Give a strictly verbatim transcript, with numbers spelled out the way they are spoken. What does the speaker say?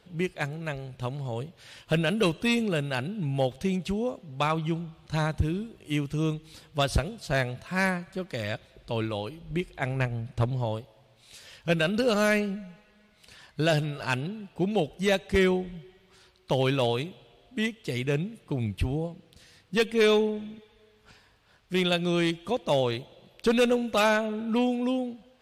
biết ăn năn thống hối. Hình ảnh đầu tiên là hình ảnh một Thiên Chúa bao dung, tha thứ, yêu thương và sẵn sàng tha cho kẻ tội lỗi biết ăn năn thống hối. Hình ảnh thứ hai là hình ảnh của một Gia-kêu tội lỗi biết chạy đến cùng Chúa. Gia-kêu vì là người có tội cho nên ông ta luôn luôn